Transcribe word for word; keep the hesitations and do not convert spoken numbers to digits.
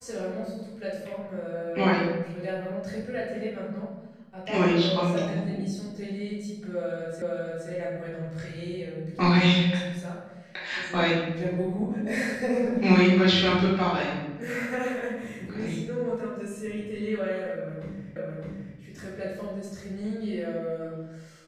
C'est vraiment surtout plateforme, Ouais. heu, je regarde vraiment très peu la télé maintenant, à part, Oui, je heu, certaines comprends. émissions de télé type, heu, tu sais, heu, tu sais L'amour est dans le pré, heu, Toutes les Ouais. Lumières, tout ça. Ça Ouais. c'est j'aime beaucoup. Oui, bah, je suis un peu pareil, hein. Mais Oui. sinon en termes de séries télé, ouais, heu, ouais, je suis très plateforme de streaming et heu